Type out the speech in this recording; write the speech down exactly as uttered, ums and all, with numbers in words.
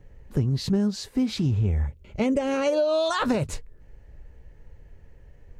Things smells fishy here, and I love it!